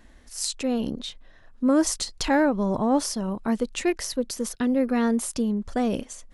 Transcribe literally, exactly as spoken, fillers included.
Strange. Most terrible also are the tricks which this underground steam plays.